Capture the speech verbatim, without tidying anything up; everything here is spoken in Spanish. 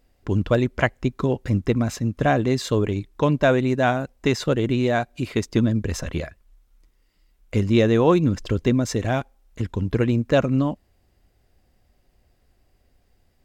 puntual y práctico en temas centrales sobre contabilidad, tesorería y gestión empresarial. El día de hoy nuestro tema será el control interno